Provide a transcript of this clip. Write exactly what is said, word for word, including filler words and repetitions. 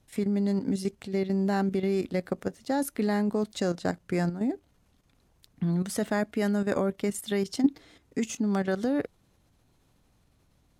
filminin müziklerinden biriyle kapatacağız. Glenn Gould çalacak piyanoyu. Bu sefer piyano ve orkestra için üç numaralı